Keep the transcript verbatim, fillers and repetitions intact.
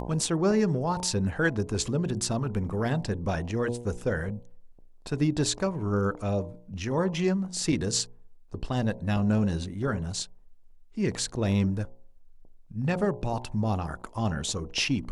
When Sir William Watson heard that this limited sum had been granted by George the Third to the discoverer of Georgium Sidus, the planet now known as Uranus, he exclaimed, "Never bought monarch honor so cheap."